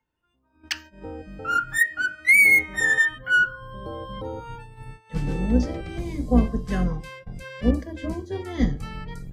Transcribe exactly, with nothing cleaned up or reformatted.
上手ね、こあくちゃん。ほんと上手ね。